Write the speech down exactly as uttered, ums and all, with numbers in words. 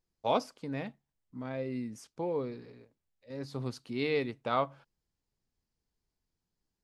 rosque, né? Mas, pô, é, é, sou rosqueiro e tal.